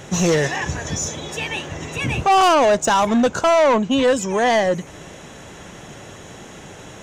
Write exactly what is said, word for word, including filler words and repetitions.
Here. Jimmy, Jimmy. Oh, it's Alvin the Cone. He is red.